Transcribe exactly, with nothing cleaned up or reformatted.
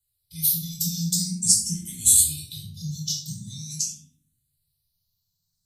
You forgot to empty is prepping a slot or porch garage.